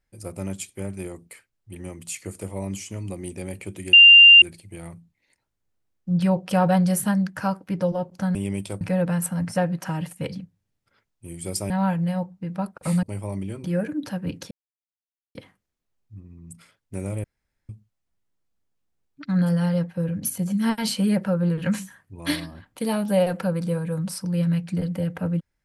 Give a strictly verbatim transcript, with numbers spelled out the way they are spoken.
Zaten açık bir yer de yok. Bilmiyorum, bir çiğ köfte falan düşünüyorum da mideme kötü gelir gibi ya. Yok ya, bence sen kalk bir dolaptan Yemek göre ben sana güzel bir tarif vereyim. yapmayı güzel, sen Ne var ne yok bir bak, ona yapmayı falan biliyor musun? diyorum tabii ki. Hmm, neler yap? Neler yapıyorum? İstediğin her şeyi yapabilirim. Vay. Pilav da yapabiliyorum, sulu yemekleri de yapabiliyorum.